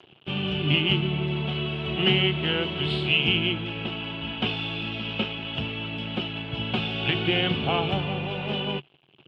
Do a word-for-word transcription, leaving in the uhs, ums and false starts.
Make up the sea, let them part.